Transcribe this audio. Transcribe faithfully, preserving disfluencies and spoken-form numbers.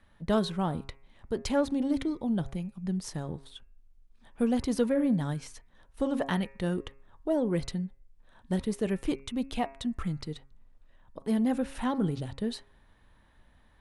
does write, but tells me little or nothing of themselves. Her letters are very nice, full of anecdote, well written, letters that are fit to be kept and printed, but they are never family letters.